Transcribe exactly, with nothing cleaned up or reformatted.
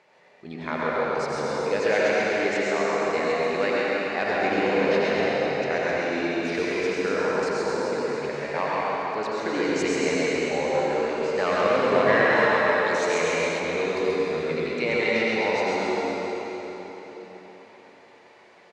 when you have a learning disability. You guys are actually curious about dance. Like, have a video on the channel, try to showcase her on this disability. Check that out. It was pretty insane all of the videos. Now, if you wonder how I'm saying you're going to be damaged, also